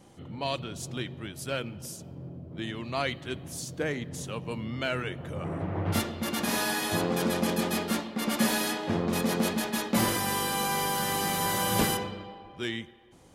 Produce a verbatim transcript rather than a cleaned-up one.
modestly presents the United States of America. The